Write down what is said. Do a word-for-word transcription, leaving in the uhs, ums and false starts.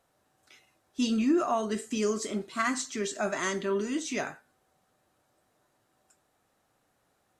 He knew all the fields and pastures of Andalusia.